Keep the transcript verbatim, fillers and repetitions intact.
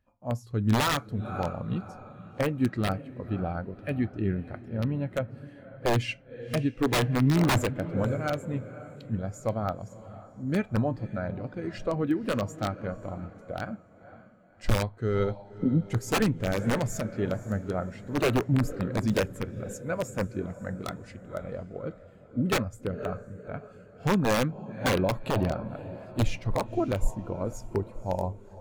Azt, hogy mi látunk valamit, együtt látjuk a világot, együtt élünk át élményeket, és együtt próbáljuk meg mindezeket magyarázni, mi lesz a válasz. Miért nem mondhatná egy ateista, hogy ő ugyanazt átélte, amit te, csak, csak szerinte ez nem a Szentlélek megvilágosító, vagy egy muszlim, ez így egyszerű lesz, nem a Szentlélek megvilágosító ereje volt, ugyanazt élt át, mint te, hanem Allah kegyelme. És csak akkor lesz igaz, hogyha